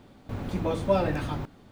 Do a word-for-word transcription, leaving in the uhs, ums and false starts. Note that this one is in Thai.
คีย์บอร์ดว่าอะไรนะครับ